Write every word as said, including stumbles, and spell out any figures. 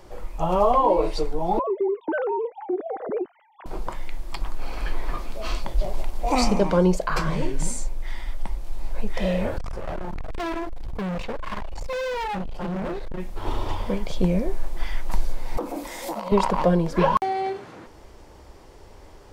Oh, it's a roll. You see the bunny's eyes? Right there. There's your eyes. Right here. Right here. Here's the bunny's mouth.